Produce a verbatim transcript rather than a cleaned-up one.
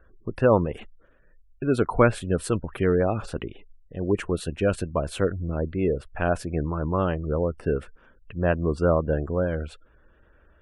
Well, tell me, it is a question of simple curiosity, and which was suggested by certain ideas passing in my mind relative to Mademoiselle Danglars.